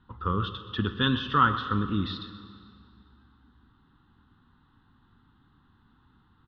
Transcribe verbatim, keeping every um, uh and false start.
post to defend strikes from the east.